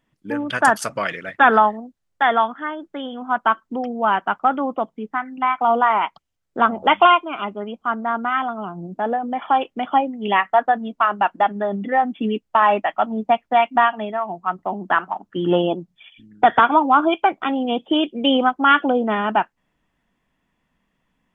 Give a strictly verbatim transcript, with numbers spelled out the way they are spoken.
เรื่องถ้าจะแต่สปอยหรืออะไรแต่ร้องแต่ร้องไห้จริงพอตักดูอ่ะตักก็ดูจบซีซั่นแรกแล้วแหละหลังอ๋อแรกๆเนี่ยอาจจะมีความดราม่าหลังๆจะเริ่มไม่ค่อยไม่ค่อยมีละก็จะมีความแบบดำเนินเรื่องชีวิตไปแต่ก็มีแทรกๆบ้างในเรื่องของความทรงจำของฟรีเลนอืมแต่ตักมองว่าเฮ้ยเป็นอนิเมะที่ดีมากๆเลยนะแบบ